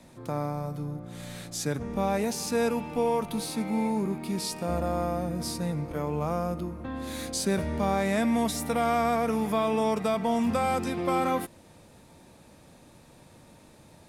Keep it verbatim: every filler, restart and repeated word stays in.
Ser pai é ser o porto seguro que estará sempre ao lado. Ser pai é mostrar o valor da bondade para o